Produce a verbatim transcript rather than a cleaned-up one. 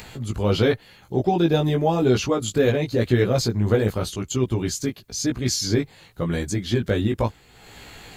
du projet. Au cours des derniers mois, le choix du terrain qui accueillera cette nouvelle infrastructure touristique s'est précisé, comme l'indique Gilles Payet,